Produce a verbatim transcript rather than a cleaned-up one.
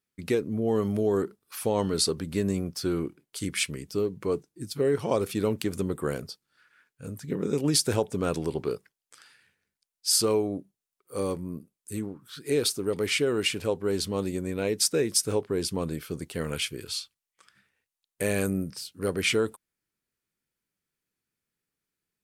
you get more and more farmers are beginning to keep Shemitah, but it's very hard if you don't give them a grant, and to give, at least to help them out a little bit. So um, he asked that Rabbi Scherer should help raise money in the United States to help raise money for the Keren HaShvius. And Rabbi Scherer